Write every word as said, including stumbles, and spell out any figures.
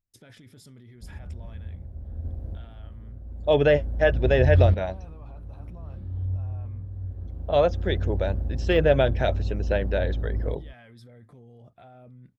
especially for somebody who was headlining. Um, oh, were they head? Were they the headline band? Yeah, they were head, the headline. Um, oh, that's a pretty cool band. Seeing them and Catfish in the same day is pretty cool. Yeah, it was very cool. Um,